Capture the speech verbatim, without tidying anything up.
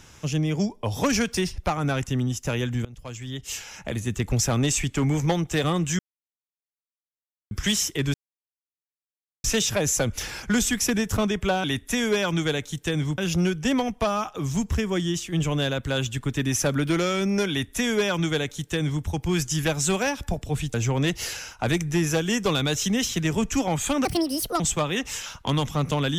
Généraux rejetés par un arrêté ministériel du vingt-trois juillet. Elles étaient concernées suite au mouvement de terrain du pluie et de sécheresse. Le succès des trains des plages, les T E R Nouvelle-Aquitaine, vous je ne dément pas. Vous prévoyez une journée à la plage du côté des Sables d'Olonne. Les T E R Nouvelle-Aquitaine vous proposent divers horaires pour profiter de la journée avec des allées dans la matinée et des retours en fin d'après-midi ou en soirée en empruntant la ligne